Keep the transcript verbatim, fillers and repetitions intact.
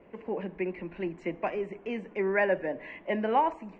report had been completed, but it is irrelevant. In the last